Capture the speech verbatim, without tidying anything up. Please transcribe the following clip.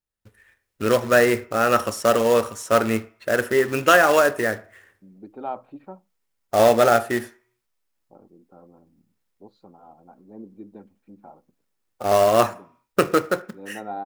نروح بقى ايه، انا اخسره وهو يخسرني، مش عارف ايه، بنضيع وقت يعني. بتلعب فيفا؟ اه بلعب فيفا. طيب انت، بص انا انا جامد جدا في الفيفا على فكره، اه. جدا. لان انا